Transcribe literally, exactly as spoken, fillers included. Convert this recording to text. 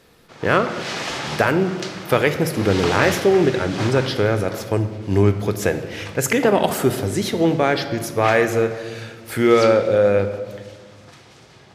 Ja? Dann verrechnest du deine Leistung mit einem Umsatzsteuersatz von null Prozent. Das gilt aber auch für Versicherungen beispielsweise, für